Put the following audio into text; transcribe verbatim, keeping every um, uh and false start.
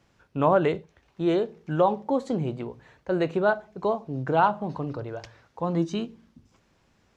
नहले ये long question हो देखिबा एक ग्राफ अंकन करिबा कोन दिछि